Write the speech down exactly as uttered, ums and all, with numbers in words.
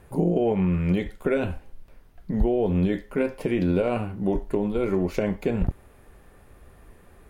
Gånykle. Gånykle trilla bort under roskänken.